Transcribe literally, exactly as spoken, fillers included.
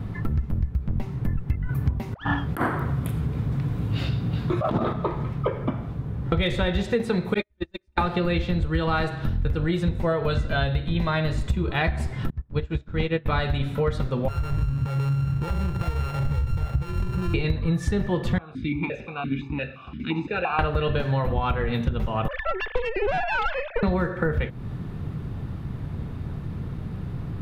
Okay, so I just did some quick physics calculations, realized that the reason for it was uh, the E minus two x, which was created by the force of the water. In, in simple terms, so you guys can understand, I just gotta add a little bit more water into the bottle. It's gonna work perfect.